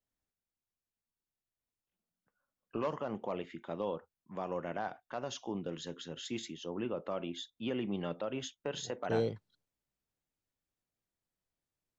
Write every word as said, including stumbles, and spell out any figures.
L'òrgan qualificador valorarà cadascun dels exercicis obligatoris i eliminatoris per separat. Okay.